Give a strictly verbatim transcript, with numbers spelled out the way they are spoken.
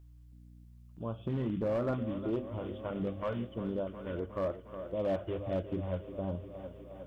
ماشین ایدئالم دیده پریشنده هایی که میرن سر کار و بقیه تعطیل هستن.